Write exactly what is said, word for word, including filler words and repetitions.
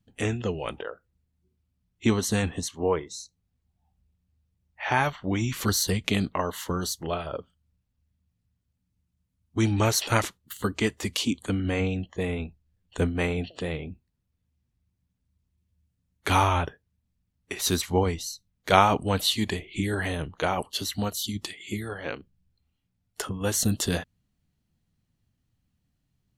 in the wonder. It was in his voice. Have we forsaken our first love? We must not forget to keep the main thing, the main thing. God is his voice. God wants you to hear him. God just wants you to hear him, to listen to him.